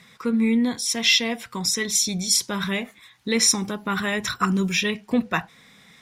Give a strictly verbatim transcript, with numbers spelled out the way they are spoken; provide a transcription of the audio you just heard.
Commune s'achève quand celle-ci disparaît, laissant apparaître un objet compact.